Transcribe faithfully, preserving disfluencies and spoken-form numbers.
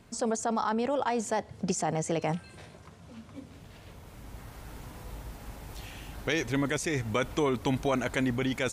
Bersama Amirul Aizat di sana, silakan. Baik, terima kasih. Betul tumpuan akan diberikan